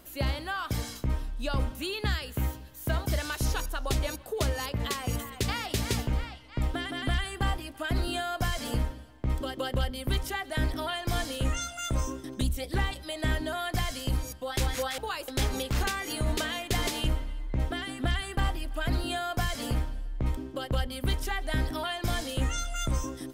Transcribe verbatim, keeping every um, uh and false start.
See I know, yo D-Nice. Some of them are shot about them cool like ice. Hey, my, my body pon your body, but but body richer than oil money. Beat it like me now, no daddy. Boy, boy, boys make me call you my daddy. My my body pon your body, but body richer than oil money.